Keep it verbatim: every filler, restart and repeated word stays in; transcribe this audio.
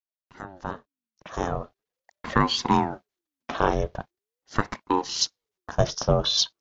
Camfa, rhew, croesrew, caib, ffacbys, clustws.